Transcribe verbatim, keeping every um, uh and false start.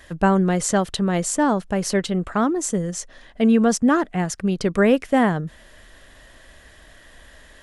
have bound myself to myself by certain promises, and you must not ask me to break them.